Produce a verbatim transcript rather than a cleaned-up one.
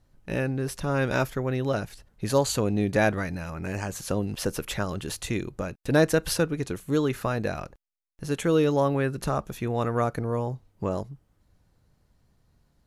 and his time after when he left. He's also a new dad right now, and that has its own sets of challenges too, but tonight's episode we get to really find out. Is it truly a long way to the top if you want to rock and roll? Well,